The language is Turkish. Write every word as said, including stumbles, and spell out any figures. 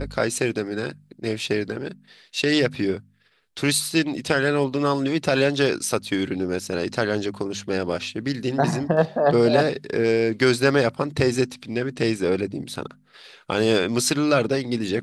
Kayseri'de mi ne? Nevşehir'de mi? Şey yapıyor. Turistin İtalyan olduğunu anlıyor. İtalyanca satıyor ürünü mesela. İtalyanca konuşmaya başlıyor. Bildiğin bizim böyle e, gözleme yapan teyze tipinde bir teyze, öyle diyeyim sana. Hani Mısırlılar da İngilizce